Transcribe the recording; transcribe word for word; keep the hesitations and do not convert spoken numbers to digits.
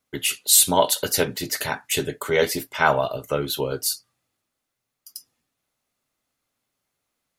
which Smott attempted to capture the creative power of those words.